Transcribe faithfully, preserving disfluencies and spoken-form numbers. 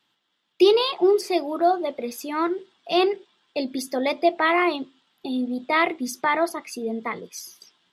Tiene un seguro de presión en el pistolete para evitar disparos accidentales.